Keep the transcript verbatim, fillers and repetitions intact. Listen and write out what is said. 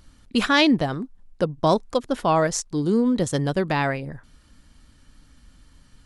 Behind them, the bulk of the forest loomed as another barrier.